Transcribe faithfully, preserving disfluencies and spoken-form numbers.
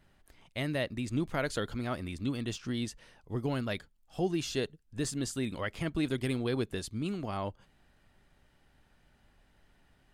and that these new products are coming out in these new industries, we're going like, holy shit, this is misleading, or I can't believe they're getting away with this. Meanwhile,